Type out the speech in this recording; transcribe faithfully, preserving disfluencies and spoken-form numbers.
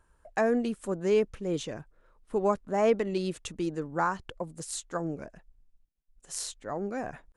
only for their pleasure, for what they believe to be the right of the stronger. The stronger?